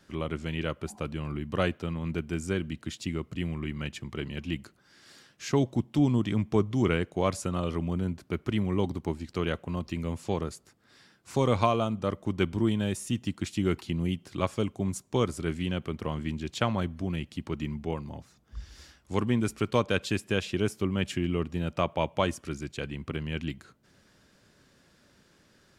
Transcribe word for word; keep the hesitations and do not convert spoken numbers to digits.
la revenirea pe stadionul lui Brighton, unde De Zerbi câștigă primul lui meci în Premier League. Show cu tunuri în pădure, cu Arsenal rămânând pe primul loc după victoria cu Nottingham Forest. Fără Haaland, dar cu De Bruyne, City câștigă chinuit, la fel cum Spurs revine pentru a învinge cea mai bună echipă din Bournemouth. Vorbim despre toate acestea și restul meciurilor din etapa a paisprezecea din Premier League.